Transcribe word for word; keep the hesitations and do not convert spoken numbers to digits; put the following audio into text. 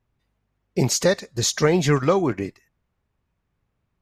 Instead, the stranger lowered it.